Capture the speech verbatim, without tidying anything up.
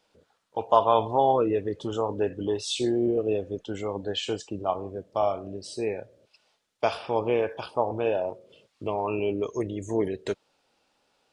Auparavant, il y avait toujours des blessures, il y avait toujours des choses qui n'arrivaient pas à le laisser euh, perforer, performer euh, dans le, le haut niveau et le top.